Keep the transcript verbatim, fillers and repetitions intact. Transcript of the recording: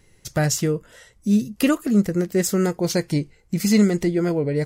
espacio. Y creo que el internet es una cosa que difícilmente yo me volvería